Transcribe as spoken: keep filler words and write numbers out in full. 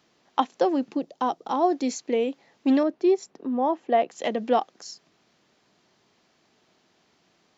After we put up our display, we noticed more flags at the blocks.